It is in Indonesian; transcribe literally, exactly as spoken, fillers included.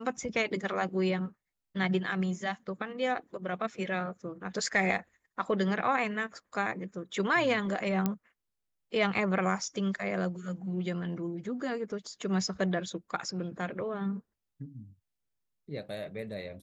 Sempet sih kayak denger lagu yang Nadine Amizah tuh kan dia beberapa viral tuh. Nah terus kayak aku denger oh enak suka gitu. Cuma ya nggak yang yang everlasting kayak lagu-lagu zaman dulu juga gitu. Cuma sekedar suka sebentar doang. Hmm. Iya kayak beda ya.